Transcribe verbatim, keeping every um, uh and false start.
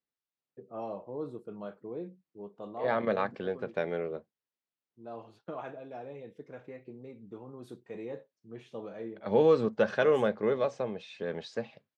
آه، حوض وفي الميكروويف إيه يا وتطلّعه عم بعدين العك اللي أنت بتاكل بتعمله ده؟ لا والله واحد قال لي عليها، هي الفكرة فيها كمية دهون وسكريات مش طبيعية. هوز وتدخّله الميكروويف أصلًا مش مش صحّي.